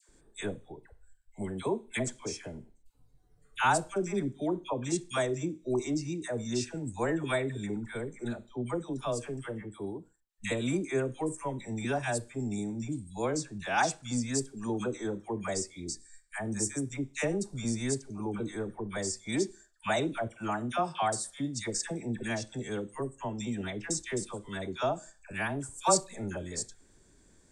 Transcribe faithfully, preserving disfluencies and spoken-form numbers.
airport. Window, next question. As per the report published by the O A G Aviation Worldwide Limited in October two thousand twenty-two, Delhi Airport from India has been named the world's dash busiest global airport by seats, and this is the tenth busiest global airport by seats, while Atlanta Hartsfield-Jackson International Airport from the United States of America ranked first in the list.